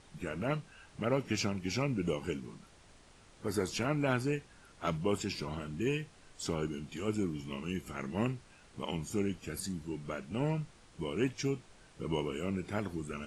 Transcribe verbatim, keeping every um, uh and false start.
کردم مرا کشان کشان به داخل بردند. پس از چند لحظه عباس شاهنده صاحب امتیاز روزنامه فرمان و عنصر کثیف و بدنام وارد شد و با بیان تلخ و